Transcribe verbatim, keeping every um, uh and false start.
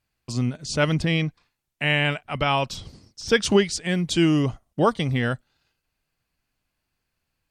twenty seventeen, and about six weeks into working here,